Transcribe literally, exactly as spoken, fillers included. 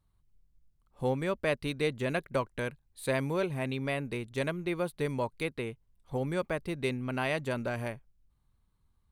Homeopathy ਦੇ ਜਨਕ doctor Samuel Hahnemann ਦੇ ਜਨਮ ਦਿਵਸ ਦੇ ਮੌਕੇ ਤੇ ਹੋਮਿਓਪੈਥੀ ਦਿਨ ਮਨਾਇਆ ਜਾਂਦਾ ਹੈ।